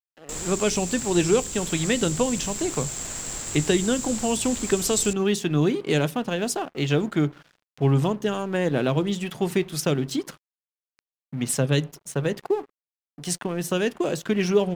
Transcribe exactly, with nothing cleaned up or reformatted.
va pas chanter pour des joueurs qui, entre guillemets, donnent pas envie de chanter, quoi. Et t'as une incompréhension qui, comme ça, se nourrit, se nourrit, et à la fin, t'arrives à ça. Et j'avoue que pour le vingt et un mai, la, la remise du trophée, tout ça, le titre, mais ça va être, ça va être quoi? Qu'est-ce que ça va être quoi? Est-ce que les joueurs vont